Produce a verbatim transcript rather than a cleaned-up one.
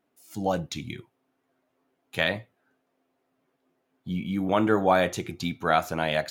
flood to you. Okay? You, you wonder why I take a deep breath and I